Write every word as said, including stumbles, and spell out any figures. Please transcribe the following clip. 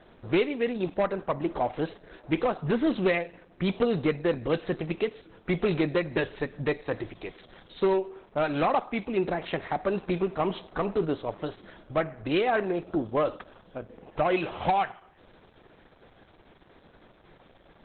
very, very important public office, because this is where people get their birth certificates, people get their death, death certificates. So a lot of people interaction happens, people comes, come to this office, but they are made to work, uh, toil hard